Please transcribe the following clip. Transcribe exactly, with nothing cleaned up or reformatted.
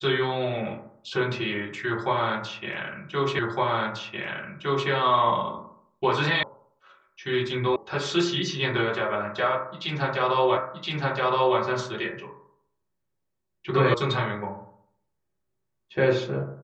是用身体去换钱，就去换钱，就像我之前去京东，他实习期间都要加班，加经常加到晚，经常加到晚上十点钟，就跟正常员工。确实，